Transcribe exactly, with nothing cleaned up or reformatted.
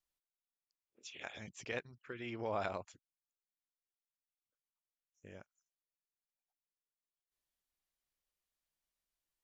Yeah, it's getting pretty wild. Yeah.